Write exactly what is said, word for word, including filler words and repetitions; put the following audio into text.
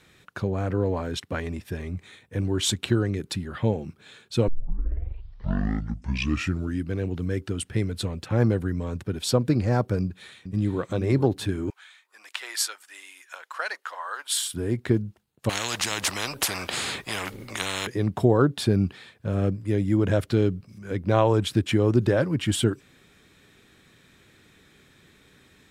collateralized by anything, and we're securing it to your home. So in a position where you've been able to make those payments on time every month, but if something happened and you were unable to, in the case of the uh, credit cards, they could file a judgment and, you know, uh, in court, and, uh, you know, you would have to acknowledge that you owe the debt, which you certainly